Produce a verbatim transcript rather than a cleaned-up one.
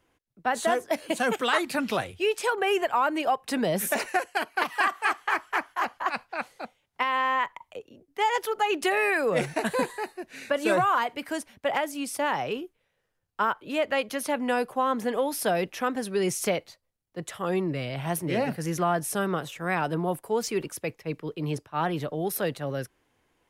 But so, that's... so blatantly. You tell me that I'm the optimist. Uh, that's what they do. But so, you're right, because, but as you say, uh, yeah, they just have no qualms. And also, Trump has really set the tone there, hasn't he? Yeah. Because he's lied so much throughout. Then, well, of course, you would expect people in his party to also tell those